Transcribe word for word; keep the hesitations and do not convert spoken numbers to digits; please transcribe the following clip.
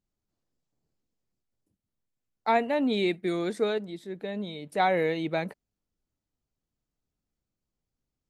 啊，那你比如说你是跟你家人一般看